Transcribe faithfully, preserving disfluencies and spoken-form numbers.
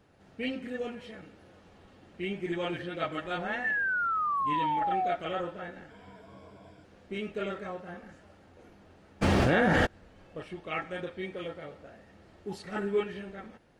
Pink revolution. Pink revolution का मतलब है ये जो मटन का कलर होता है ना, पिंक कलर का होता है ना, है? पशु काटते हैं तो पिंक कलर का होता है, उसका रिवॉल्यूशन करना।